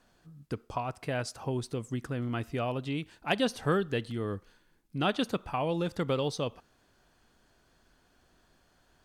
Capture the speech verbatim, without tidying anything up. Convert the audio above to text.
the podcast host of Reclaiming My Theology. I just heard that you're not just a power lifter, but also a